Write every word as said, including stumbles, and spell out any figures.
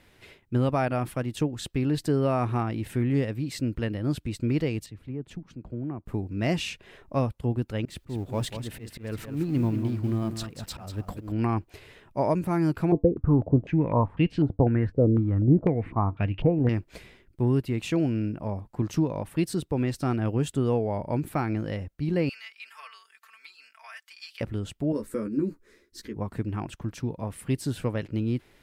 Medarbejdere fra de to spillesteder har ifølge avisen blandt andet spist middag til flere tusind kroner på MASH og drukket drinks på Roskilde Festival for minimum ni hundrede og treogtredive kroner. Og omfanget kommer bag på kultur- og fritidsborgmester Mia Nygaard fra Radikale. Både direktionen og kultur- og fritidsborgmesteren er rystet over omfanget af bilagene, indholdet, økonomien og at det ikke er blevet sporet før nu, skriver Københavns Kultur- og Fritidsforvaltning i.